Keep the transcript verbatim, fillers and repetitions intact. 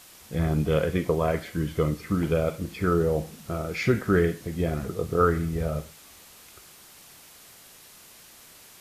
And uh, I think the lag screws going through that material uh, should create, again, a, a very uh,